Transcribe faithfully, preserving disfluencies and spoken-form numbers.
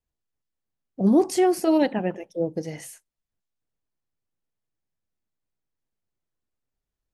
お餅をすごい食べた記憶です。